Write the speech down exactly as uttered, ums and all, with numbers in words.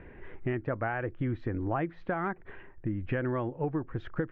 antibiotic use in livestock, the general overprescription